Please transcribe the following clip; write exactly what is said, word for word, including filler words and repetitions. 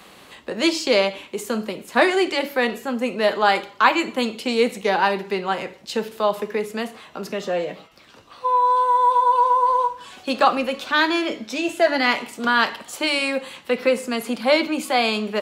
But this year is something totally different, something that like I didn't think two years ago I would have been like chuffed for for Christmas. I'm just gonna show you. Oh, he got me the Canon G seven X Mark two for Christmas. He'd heard me saying that